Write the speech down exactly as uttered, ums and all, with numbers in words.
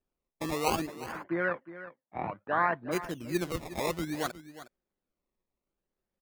in alignment with spirit, uh, God, nature, the universe, however you want it.